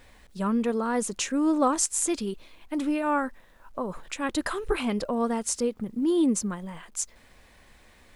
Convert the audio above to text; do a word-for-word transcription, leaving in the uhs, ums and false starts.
Yonder lies a true lost city, and we are... Oh, try to comprehend all that statement means, my lads.